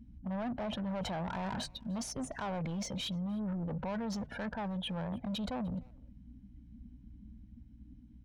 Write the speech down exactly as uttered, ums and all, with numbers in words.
When I went back to the hotel, I asked Missus Allardyce if she knew who the boarders at Fir Cottage were, and she told me.